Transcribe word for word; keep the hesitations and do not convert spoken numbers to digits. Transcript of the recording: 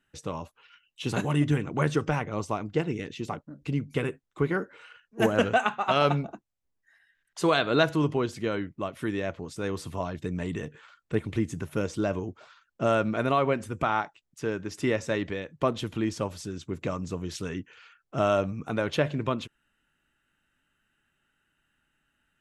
off. She's like, what are you doing? Like, where's your bag? I was like, I'm getting it. She's like, can you get it quicker? Or whatever. um, so whatever, left all the boys to go like through the airport. So they all survived. They made it. They completed the first level. Um, and then I went to the back to this T S A bit, bunch of police officers with guns, obviously. Um, and they were checking a bunch of